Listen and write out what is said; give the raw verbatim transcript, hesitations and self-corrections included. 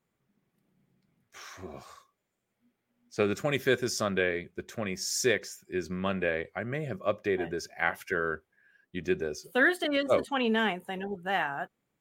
So the twenty-fifth is Sunday. The twenty-sixth is Monday. I may have updated okay. this after you did this. Thursday is oh. the twenty-ninth. I know that.